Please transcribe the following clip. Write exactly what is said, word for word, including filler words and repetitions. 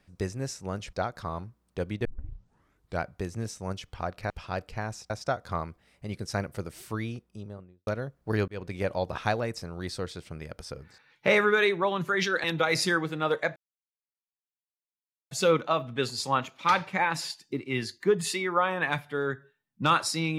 business lunch dot com, w w w dot business lunch podcast dot com, and you can sign up for the free email newsletter where you'll be able to get all the highlights and resources from the episodes. Hey everybody, Roland Frazier and Dice here with another episode of the Business Lunch podcast. It is good to see you, Ryan, after not seeing